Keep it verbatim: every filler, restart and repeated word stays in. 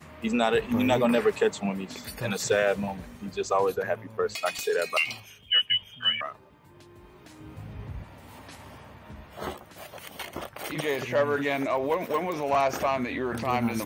He's not a, you're not gonna never catch him when he's in a sad moment. He's just always a happy person. I can say that about him. E J, it's Trevor again. Uh, when, when was the last time that you were timed in the